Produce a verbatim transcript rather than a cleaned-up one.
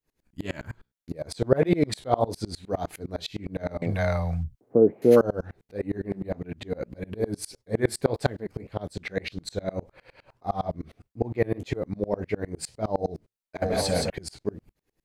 Yeah. Yeah, so readying spells is rough unless you know, you know for sure that you're going to be able to do it. But it is it is still technically concentration, so um, we'll get into it more during the spell episode because we're